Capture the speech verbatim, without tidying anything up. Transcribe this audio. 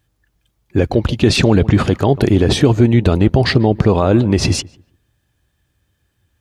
La complication la plus fréquente est la survenue d'un épanchement pleural nécessitant